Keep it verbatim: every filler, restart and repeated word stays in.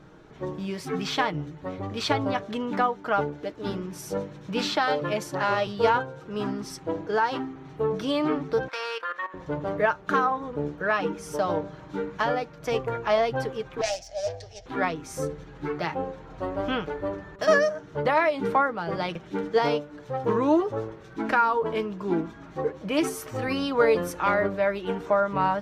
use dishan. Dishan yak ginkaw crop, that means dishan is a yak means like gin to take cow rice. So I like to take I like to eat rice. I like to eat rice. That. Hmm. Uh, they're informal like like ru, cow, and gu. These three words are very informal.